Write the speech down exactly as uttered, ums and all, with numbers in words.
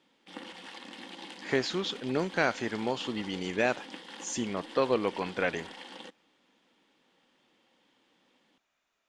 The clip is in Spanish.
Jesús nunca afirmó su divinidad, sino todo lo contrario.